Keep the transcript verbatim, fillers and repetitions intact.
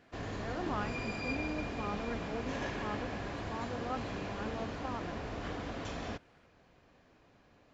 Never mind, continuing with Father and holding with Father because Father loves me and I love Father.